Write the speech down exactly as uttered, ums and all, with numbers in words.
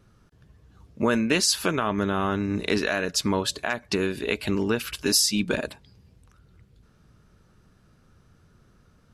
When this phenomenon is at its most active, it can lift the seabed.